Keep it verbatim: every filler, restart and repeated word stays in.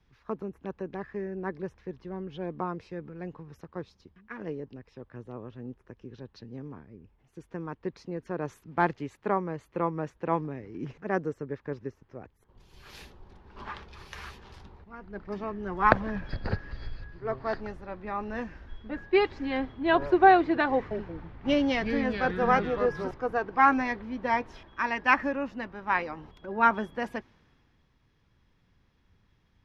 Wchodząc na te dachy nagle stwierdziłam, że bałam się lęku wysokości, ale jednak się okazało, że nic takich rzeczy nie ma i systematycznie coraz bardziej strome, strome, strome i radzę sobie w każdej sytuacji. Ładne, porządne ławy, blok ładnie zrobiony. Bezpiecznie, nie obsuwają się dachówki. Nie, nie, tu jest bardzo ładnie, to jest wszystko zadbane jak widać, ale dachy różne bywają. Ławy z desek.